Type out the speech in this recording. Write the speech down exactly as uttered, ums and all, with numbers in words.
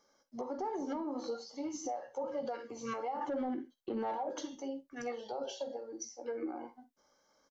Богдан знову зустрівся поглядом із Мар'ятином і нарочитий, ніж довше дивився на нього.